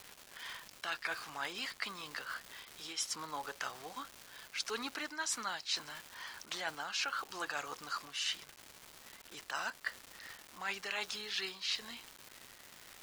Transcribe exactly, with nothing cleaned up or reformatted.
так как в моих книгах есть много того, что не предназначено для наших благородных мужчин. Итак, мои дорогие женщины,